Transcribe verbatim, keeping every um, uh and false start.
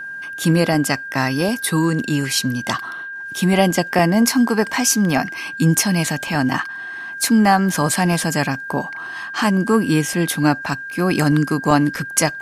김혜란 작가의 좋은 이웃입니다. 김혜란 작가는 천구백팔십 년 인천에서 태어나 충남 서산에서 자랐고 한국예술종합학교 연극원 극작